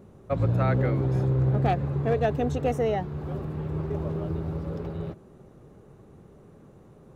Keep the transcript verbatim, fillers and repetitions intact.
Couple tacos. Okay, here we go. Kimchi quesadilla.